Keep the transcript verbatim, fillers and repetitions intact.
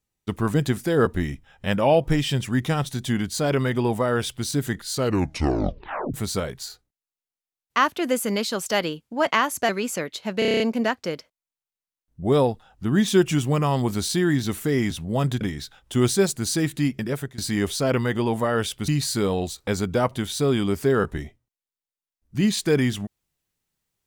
the preventive therapy, and all patients reconstituted cytomegalovirus-specific cytolymphocytes. After this initial study, what aspects of research have been conducted? Well, the researchers went on with a series of phase one studies to assess the safety and efficacy of cytomegalovirus T cells as adaptive cellular therapy. These studies